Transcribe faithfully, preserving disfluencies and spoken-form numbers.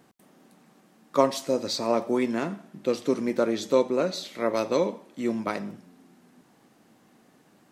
Consta de sala-cuina, dos dormitoris dobles, rebedor i un bany.